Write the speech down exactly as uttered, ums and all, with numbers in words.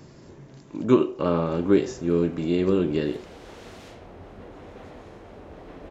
good uh grades you will be able to get it